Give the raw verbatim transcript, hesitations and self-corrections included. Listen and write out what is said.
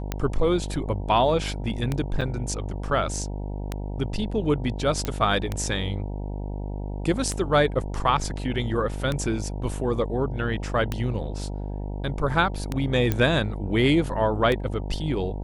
proposed to abolish the independence of the press, the people would be justified in saying, "Give us the right of prosecuting your offenses before the ordinary tribunals, and perhaps we may then waive our right of appeal